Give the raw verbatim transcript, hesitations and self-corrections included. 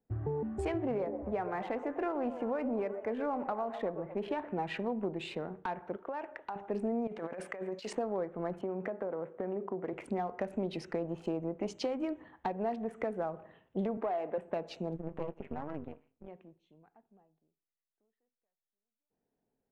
Всем привет! Я Маша Осетрова, и сегодня я расскажу вам о волшебных вещах нашего будущего. Артур Кларк, автор знаменитого рассказа «Часовой», по мотивам которого Стэнли Кубрик снял «Космическую Одиссею две тысячи один», однажды сказал: «Любая достаточно развитая технология неотличима от магии».